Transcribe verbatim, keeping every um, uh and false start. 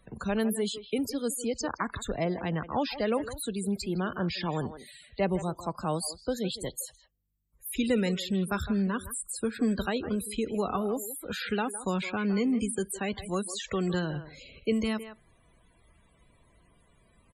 können sich Interessierte aktuell eine Ausstellung zu diesem Thema anschauen. Deborah Krockhaus berichtet. Viele Menschen wachen nachts zwischen drei und vier Uhr auf. Schlafforscher nennen diese Zeit Wolfsstunde. In der